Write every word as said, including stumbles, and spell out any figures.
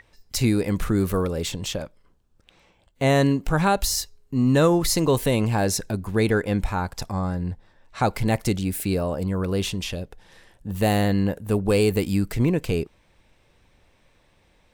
to improve a relationship. And perhaps no single thing has a greater impact on how connected you feel in your relationship than the way that you communicate.